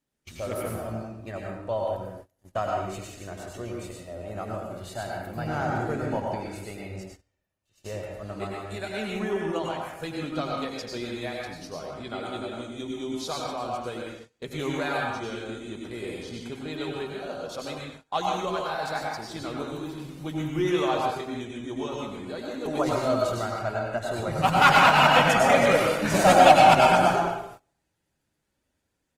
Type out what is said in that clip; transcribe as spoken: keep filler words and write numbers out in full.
So from, you know, with Bob and Dudley, it's just, you know, it's a dream sitting there, you know, I'm not just saying it, mate, no, you Bob do these things, yeah, on the money. You know, in real life, people who don't get to be in the acting trade, you know, you know, you, you'll sometimes be, if you're around your, your peers, you can be a little bit nervous. I mean, are you like that as actors, you know, when you realise the people you're working with, are you always nervous around Callum, that's always